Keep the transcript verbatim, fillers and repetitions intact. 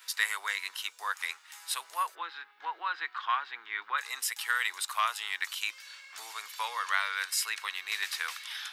stay awake and keep working. So what was it, what was it causing you, what insecurity was causing you to keep moving forward rather than sleep when you needed to?